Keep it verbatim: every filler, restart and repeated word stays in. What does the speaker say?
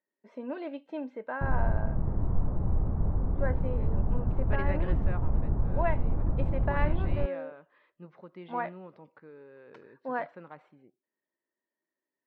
C'est nous les victimes, c'est pas... Tu vois, c'est... C'est pas, pas les agresseurs, en fait. Ouais, euh, et c'est pas à nous de... Euh, nous protéger, ouais. nous, en tant que, que ouais. personnes racisées.